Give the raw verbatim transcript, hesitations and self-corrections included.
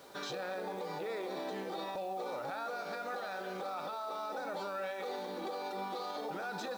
Jen gave to the poor, had a hammer and a heart and a brain. Now just